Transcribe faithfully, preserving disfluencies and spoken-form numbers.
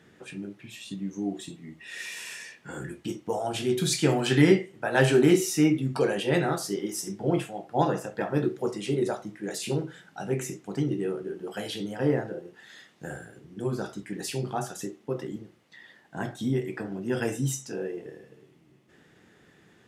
je ne sais même plus si c'est du veau ou c'est du euh, le pied de porc en gelée, tout ce qui est en gelée, ben, la gelée c'est du collagène, hein, c'est bon, il faut en prendre et ça permet de protéger les articulations avec cette protéine et de, de, de régénérer hein, de, de, nos articulations grâce à cette protéine hein, qui, comment dire, résiste euh,